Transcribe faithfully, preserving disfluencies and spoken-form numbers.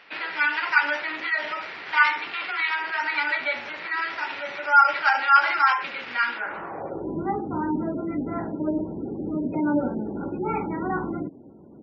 ഞങ്ങളുടെ കൺവേർഷൻസിലൊരു ക്ലാരിഫിക്കേഷൻ വേണമെന്ന് പറഞ്ഞാൽ ഞങ്ങൾ ജഡ്ജസിനോട് സംബന്ധിച്ചതോ അവർ പറഞ്ഞു അവർ മാർക്ക് ഇട്ടിട്ടില്ലാന്ന് പറഞ്ഞു. പിന്നെ ഞങ്ങൾ